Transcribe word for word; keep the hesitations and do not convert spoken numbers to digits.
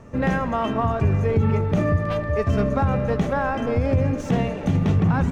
Now my heart is aching. It's about to drive me insane. I